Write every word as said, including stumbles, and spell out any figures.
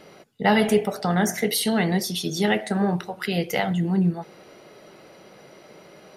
L'arrêté portant l'inscription est notifié directement au propriétaire du monument.